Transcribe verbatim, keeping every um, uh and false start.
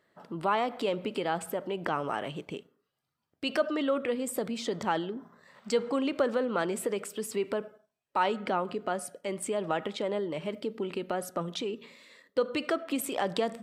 Via KMP के रास्ते अपने गांव आ रहे थे। पिकअप में लौट रहे सभी श्रद्धालु जब कुंडली पलवल मानेसर एक्सप्रेसवे पर पाई गांव के पास एनसीआर वाटर चैनल नहर के पुल के पास पहुंचे तो पिकअप किसी अज्ञात